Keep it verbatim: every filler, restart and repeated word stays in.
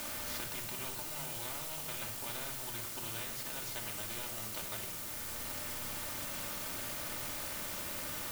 Se tituló como abogado en la Escuela de Jurisprudencia del Seminario de Monterrey.